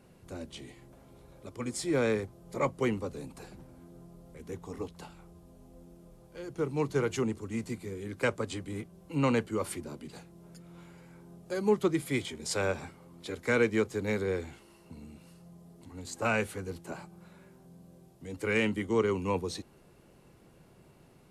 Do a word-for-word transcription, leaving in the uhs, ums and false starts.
Taggi, la polizia è troppo invadente ed è corrotta. E per molte ragioni politiche il K G B non è più affidabile. È molto difficile, sa, cercare di ottenere onestà e fedeltà mentre è in vigore un nuovo sistema.